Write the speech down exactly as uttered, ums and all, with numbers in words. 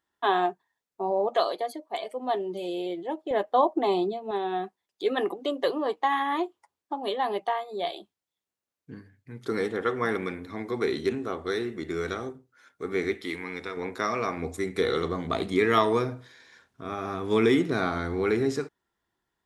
À, hỗ trợ cho sức khỏe của mình thì rất chi là tốt nè, nhưng mà, kiểu, mình cũng tin tưởng người ta ấy, không nghĩ là người ta như vậy. Ừm, ưm, tôi nghĩ là rất may là mình hông có bị dính vào cái bị lừa đó, bởi vì cái chuyện mà người ta quảng cáo là một viên kẹo là bằng bảy dĩa rau á, ờ, vô lý là vô lý hết sức.